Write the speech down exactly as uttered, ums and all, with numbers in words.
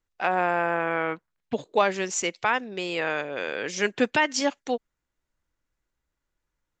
Euh, Pourquoi, je ne sais pas, mais euh, je ne peux pas dire pour.